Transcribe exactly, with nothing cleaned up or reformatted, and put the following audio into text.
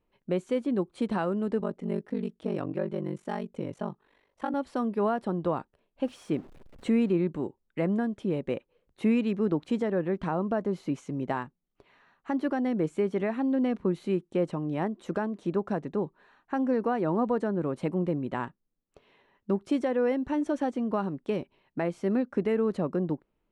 메시지 녹취 다운로드 버튼을 클릭해 연결되는 사이트에서 산업선교와 전도학, 핵심, 주일 일부, 렘넌트 예배, 주일 이 부 녹취 자료를 다운받을 수 있습니다. 한 주간의 메시지를 한눈에 볼 수 있게 정리한 주간 기도카드도 한글과 영어 버전으로 제공됩니다. 녹취 자료엔 판서 사진과 함께 말씀을 그대로 적은 녹